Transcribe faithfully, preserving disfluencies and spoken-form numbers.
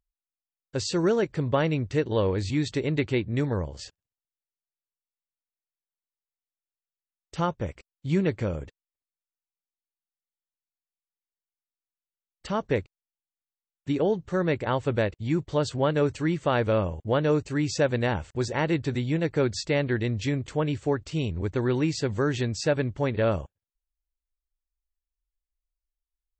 A Cyrillic combining titlo is used to indicate numerals. Unicode. The Old Purmic alphabet U plus one oh three five oh to one oh three seven F was added to the Unicode standard in June twenty fourteen with the release of version seven point oh.